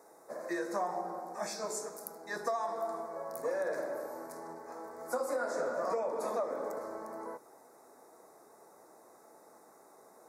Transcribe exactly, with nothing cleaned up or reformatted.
Je tam, našel jsem, je tam. Je. Co jsi našel? Co, co tam je?